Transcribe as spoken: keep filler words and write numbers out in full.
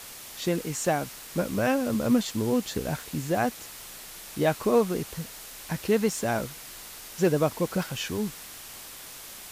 של עשיו. מה, מה המשמעות של אחיזת יעקב את עקב עשיו? זה דבר כל כך חשוב.